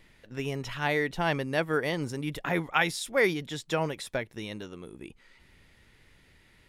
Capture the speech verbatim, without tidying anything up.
the entire time. It never ends, and you I I swear you just don't expect the end of the movie.